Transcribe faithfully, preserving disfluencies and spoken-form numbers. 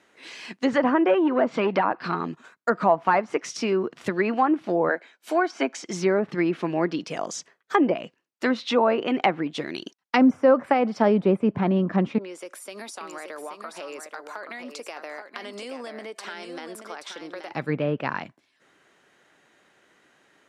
Visit Hyundai U S A dot com or call five six two, three one four, four six zero three for more details. Hyundai, there's joy in every journey. I'm so excited to tell you JCPenney and country music singer-songwriter Walker Hayes are partnering together on a new limited-time men's collection for the everyday guy.